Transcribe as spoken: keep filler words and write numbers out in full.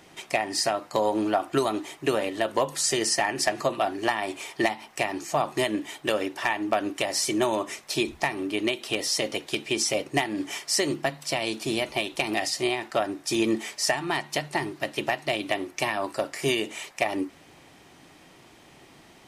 การส่อโกงหลอกลวงด้วยระบบสื่อสารสังคมออนไลน์และการฟอกเงินโดยผ่านบ่อนคาสิโนที่ตั้งอยู่ในเขตเศรษฐกิจพิเศษนั้นซึ่งปัจจัยที่เฮ็ดให้แก๊งอาชญากรจีนสามารถจัดตั้งปฏิบัติได้ดังกล่าวก็คือการ